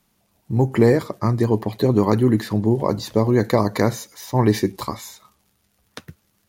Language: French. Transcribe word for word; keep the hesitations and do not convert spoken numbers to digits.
Mauclerc, un des reporters de Radio Luxembourg, a disparu à Caracas sans laisser de traces.